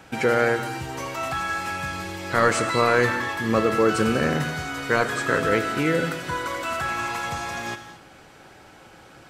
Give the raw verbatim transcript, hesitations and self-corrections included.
drive, power supply, motherboard's in there, graphics card right here.